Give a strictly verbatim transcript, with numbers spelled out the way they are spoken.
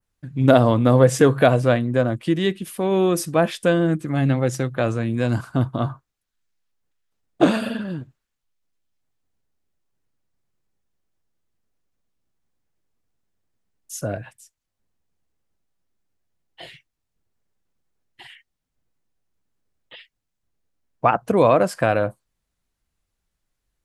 Não, não vai ser o caso ainda, não. Queria que fosse bastante, mas não vai ser o caso ainda, não. Certo. Quatro horas, cara.